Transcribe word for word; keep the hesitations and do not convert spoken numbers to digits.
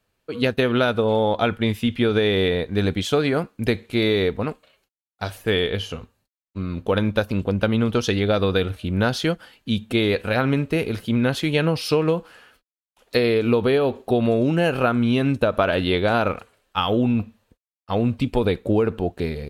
Ya te he hablado al principio de, del episodio de que, bueno, hace eso, cuarenta a cincuenta minutos he llegado del gimnasio y que realmente el gimnasio ya no solo eh, lo veo como una herramienta para llegar a un, a un tipo de cuerpo que,